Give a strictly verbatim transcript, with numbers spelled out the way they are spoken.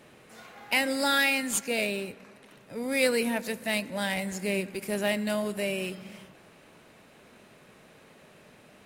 And Lionsgate, really have to thank Lionsgate because I know they